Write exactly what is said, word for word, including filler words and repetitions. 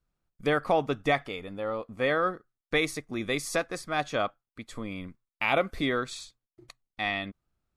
They're called The Decade, and they're they're basically they set this match up between Adam Pearce and